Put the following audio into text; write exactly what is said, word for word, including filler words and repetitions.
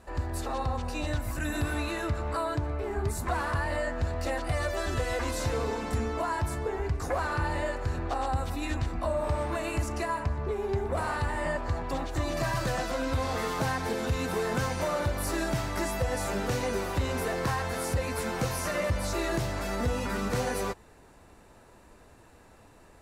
Talking through you, uninspired, can't ever let it show. Do what's required of you, always got me wired. Don't think I'll ever know if I could leave when I want to, cause there's so many things that I could say to upset you. Maybe there's a